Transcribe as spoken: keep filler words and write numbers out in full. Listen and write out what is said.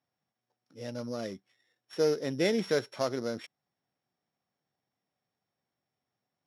And I'm like, so, and then he starts talking about